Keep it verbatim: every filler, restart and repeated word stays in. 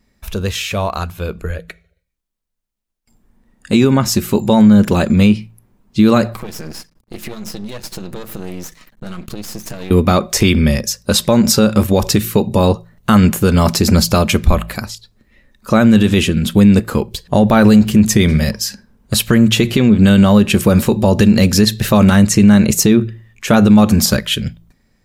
after this short advert break. Are you a massive football nerd like me? Do you like quizzes? If you answered yes to the both of these, then I'm pleased to tell you about Teammates, a sponsor of What If Football and the Noughties Nostalgia podcast. Climb the divisions, win the cups, all by linking Teammates. A spring chicken with no knowledge of when football didn't exist before nineteen ninety-two? Try the modern section.